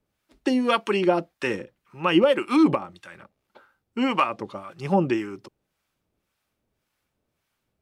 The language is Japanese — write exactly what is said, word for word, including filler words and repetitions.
っていうアプリがあって、まあいわゆる Uber みたいな。Uber とか日本でいうと